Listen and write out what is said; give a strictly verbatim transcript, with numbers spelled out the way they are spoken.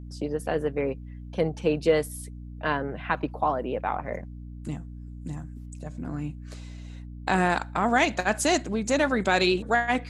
She just has a very contagious, um, happy quality about her. Yeah, yeah, definitely. Uh, all right, that's it. We did, everybody. Rick,